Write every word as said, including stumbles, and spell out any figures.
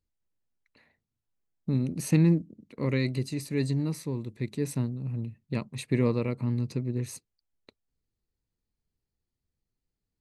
Hımm, senin oraya geçiş sürecin nasıl oldu peki? Sen, hani, yapmış biri olarak anlatabilirsin.